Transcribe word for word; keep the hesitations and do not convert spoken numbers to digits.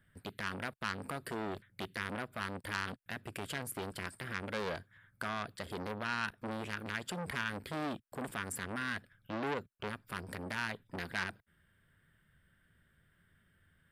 ติดตามรับฟังก็คือติดตามรับฟังทางแอปพลิเคชันเสียงจากทหารเรือก็จะเห็นได้ว่ามีหลากหลายช่องทางที่คุณฟังสามารถเลือกรับฟังกันได้นะครับ